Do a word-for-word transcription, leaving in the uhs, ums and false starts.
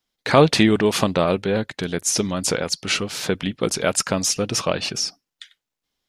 Karl Theodor von Dalberg, der letzte Mainzer Erzbischof, verblieb als Erzkanzler des Reiches.